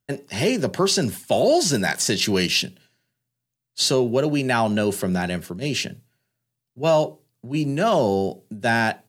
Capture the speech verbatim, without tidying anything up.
And hey, the person falls in that situation. So what do we now know from that information? Well, we know that